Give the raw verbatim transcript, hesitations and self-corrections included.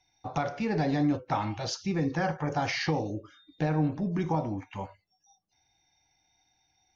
A partire dagli anni ottanta scrive e interpreta show per un pubblico adulto.